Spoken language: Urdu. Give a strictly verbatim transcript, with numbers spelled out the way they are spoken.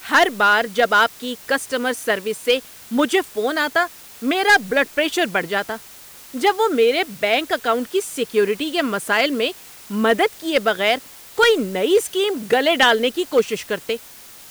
ہر بار جب آپ کی کسٹمر سروس سے مجھے فون آتا میرا بلڈ پریشر بڑھ جاتا۔ جب وہ میرے بینک اکاؤنٹ کی سیکیورٹی کے مسائل میں مدد کیے بغیر کوئی نئی اسکیم گلے ڈالنے کی کوشش کرتے۔